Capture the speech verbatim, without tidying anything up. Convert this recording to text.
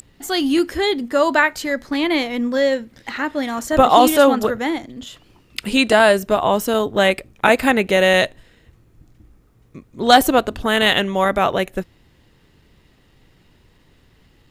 It's like you could go back to your planet and live happily and all stuff, but, but also he just wants w- revenge. He does, but also like I kind of get it. Less about the planet and more about like the